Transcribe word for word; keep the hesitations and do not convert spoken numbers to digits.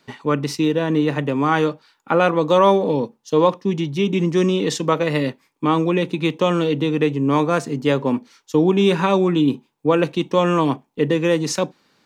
wadde sirani yahde maayo alarba garowo o so waktuji jeeɗiɗi joni e subaka he ma ngule kiki tolno e degreji nogas e jeegom so wuli ha wuli walla ki tolno e degreji sappo